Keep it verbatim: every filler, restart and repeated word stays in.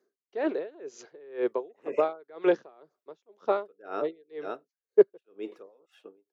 כן, ארז, ברוך הבא גם לך, מה שלומך? תודה, תודה, שלומי טוב, שלומי